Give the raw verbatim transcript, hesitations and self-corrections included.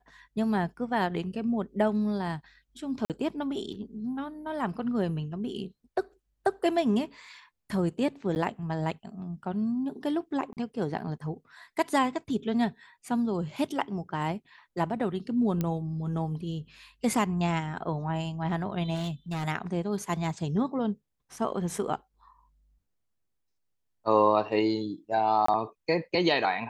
Nhưng mà cứ vào đến cái mùa đông là nói chung thời tiết nó bị nó nó làm con người mình nó bị tức tức cái mình ấy. Thời tiết vừa lạnh mà lạnh, có những cái lúc lạnh theo kiểu dạng là thấu cắt da cắt thịt luôn nha. Xong rồi hết lạnh một cái là bắt đầu đến cái mùa nồm. Mùa nồm thì cái sàn nhà ở ngoài ngoài Hà Nội này nè, nhà nào cũng thế thôi, sàn nhà chảy nước luôn, sợ thật sự ạ. Ừ thì ờ, cái cái giai đoạn